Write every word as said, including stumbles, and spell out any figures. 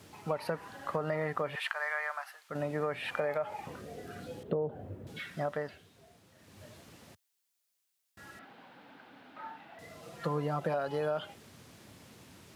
WhatsApp खोलने की कोशिश करेगा या मैसेज पढ़ने की कोशिश करेगा। तो यहाँ पे तो यहाँ पे आ जाएगा